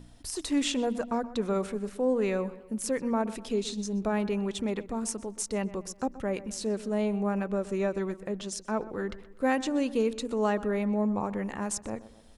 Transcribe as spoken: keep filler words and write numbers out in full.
Substitution of the Octavo for the folio, and certain modifications in binding which made it possible to stand books upright instead of laying one above the other with edges outward, gradually gave to the library a more modern aspect.